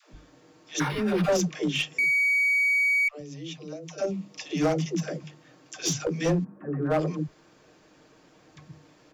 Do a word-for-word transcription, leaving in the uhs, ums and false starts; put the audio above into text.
Using the recipe sheet, authorization letter to the architect to submit the development